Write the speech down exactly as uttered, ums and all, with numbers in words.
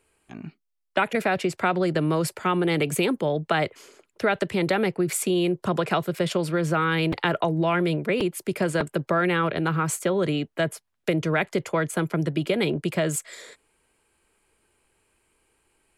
Doctor Fauci is probably the most prominent example, but throughout the pandemic, we've seen public health officials resign at alarming rates because of the burnout and the hostility that's been directed towards them from the beginning. Because